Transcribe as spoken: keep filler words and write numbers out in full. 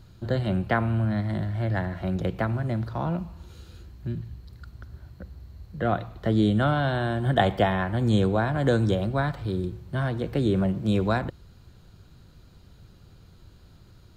tới hàng trăm hay là hàng vài trăm anh em khó lắm. Rồi tại vì nó nó đại trà, nó nhiều quá, nó đơn giản quá thì nó cái gì mà nhiều quá